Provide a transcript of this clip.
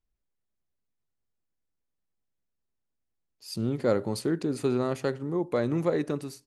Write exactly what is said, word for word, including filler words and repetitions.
Sim, cara, com certeza. Fazer lá na chácara do meu pai. Não vai ir tantas,